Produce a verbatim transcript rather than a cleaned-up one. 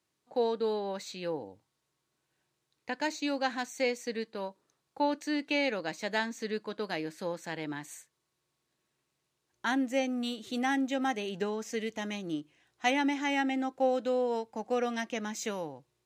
行動をしよう。高潮が発生すると、交通経路が遮断することが予想されます。安全に避難所まで移動するために、早め早めの行動を心がけましょう。